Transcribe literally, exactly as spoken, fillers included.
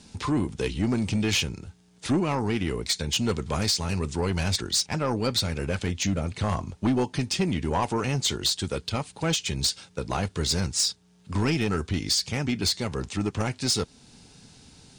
Improve the human condition through our radio extension of Advice Line with Roy Masters and our website at F H U dot com. We will continue to offer answers to the tough questions that life presents. Great inner peace can be discovered through the practice of